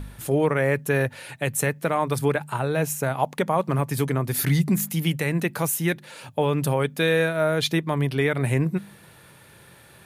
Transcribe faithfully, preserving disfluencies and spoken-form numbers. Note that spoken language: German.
Vorräte et cetera. Und das wurde alles äh, abgebaut. Man hat die sogenannte Friedensdividende kassiert und heute äh, steht man mit leeren Händen.